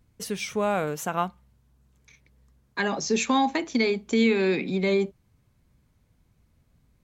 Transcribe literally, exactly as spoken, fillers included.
ce choix, euh, Sarah? Alors, ce choix, en fait, il a été, euh, il a été